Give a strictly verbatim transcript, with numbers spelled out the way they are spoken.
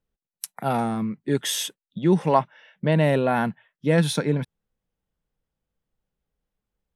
ähm, yksi juhla meneillään. Jeesus on ilmeisesti